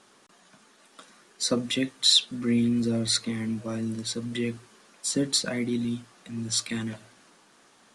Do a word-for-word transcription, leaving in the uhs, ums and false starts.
Subjects' brains are scanned while the subject sits idly in the scanner.